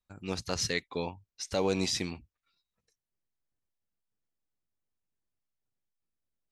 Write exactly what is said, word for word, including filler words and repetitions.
no está seco, está buenísimo.